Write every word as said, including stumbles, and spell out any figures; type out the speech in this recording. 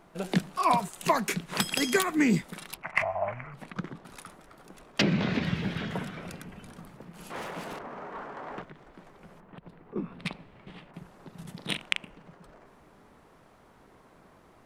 Oh, fuck! They got me!